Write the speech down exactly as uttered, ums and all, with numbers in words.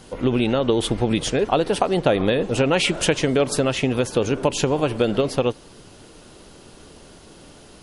Lublina do usług publicznych, ale też pamiętajmy, że nasi przedsiębiorcy, nasi inwestorzy potrzebować będą coraz